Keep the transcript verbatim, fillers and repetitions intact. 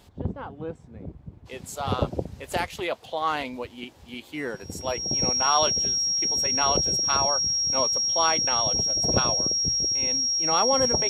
just not listening. It's uh, it's actually applying what you, you hear. It's like, you know, knowledge is, people say knowledge is power. No, it's applied knowledge that's power. And, you know, I wanted to make